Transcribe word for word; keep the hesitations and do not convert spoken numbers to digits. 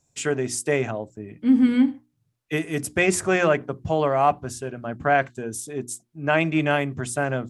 sure they stay healthy. Mm-hmm. It, it's basically like the polar opposite in my practice. It's ninety-nine percent of